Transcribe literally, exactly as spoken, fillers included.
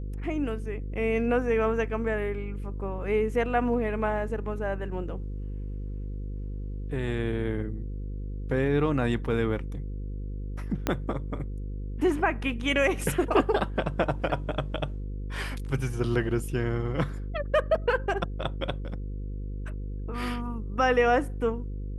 Ay, no sé. Eh, no sé, vamos a cambiar el foco. Eh, ser la mujer más hermosa del mundo. Eh, pero nadie puede verte. Entonces, ¿para qué quiero eso? Pues esa es la gracia. Mm, Vale, vas tú.